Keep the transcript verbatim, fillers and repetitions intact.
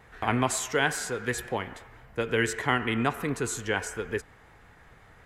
I must stress at this point that there is currently nothing to suggest that this